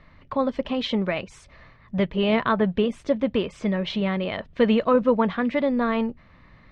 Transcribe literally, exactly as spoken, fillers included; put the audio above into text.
qualification race. The pair are the best of the best in Oceania for the over one hundred and nine